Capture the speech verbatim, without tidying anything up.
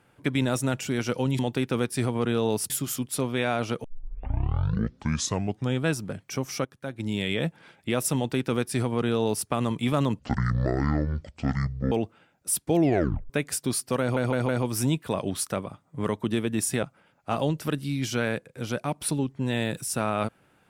keby naznačuje, že oni o tejto veci hovoril sú sudcovia, že o tej samotnej väzbe, čo však tak nie je. Ja som o tejto veci hovoril s pánom Ivanom Trimajom, ktorý bol spolu textu, z ktorého vznikla ústava v roku deväťdesiat. A on tvrdí, že, že absolútne sa